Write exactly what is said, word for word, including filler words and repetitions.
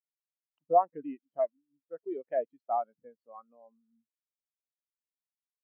Però anche lì, cioè, per cui ok, ci sta, nel senso, hanno,